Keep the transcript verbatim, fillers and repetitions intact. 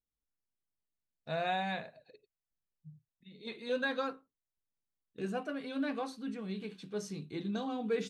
É, e, e o negócio. Exatamente. E o negócio do John Wick é que, tipo assim, ele não é um besta.